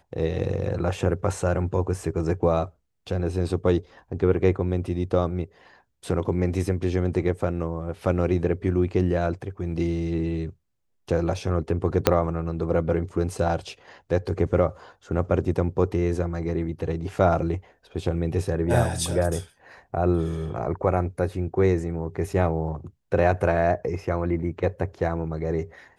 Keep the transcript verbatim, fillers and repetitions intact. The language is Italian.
e lasciare passare un po' queste cose qua. Cioè, nel senso, poi, anche perché i commenti di Tommy sono commenti semplicemente che fanno, fanno ridere più lui che gli altri, quindi cioè, lasciano il tempo che trovano, non dovrebbero influenzarci. Detto che però su una partita un po' tesa magari eviterei di farli, specialmente se arriviamo Eh, certo. magari al, al quarantacinquesimo che siamo tre a tre e siamo lì lì che attacchiamo, magari